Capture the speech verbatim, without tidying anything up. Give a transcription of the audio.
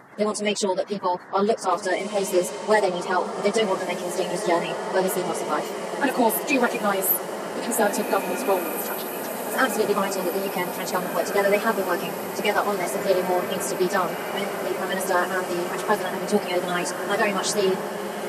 They want to make sure that people are looked after in places where they need help, but they don't want them making this dangerous journey where they see loss of life. And of course, do you recognise the Conservative government's role in this tragedy? It's absolutely vital that the U K and the French government work together. They have been working together on this, and clearly more needs to be done. I mean, the Prime Minister and the French President have been talking overnight, and I very much see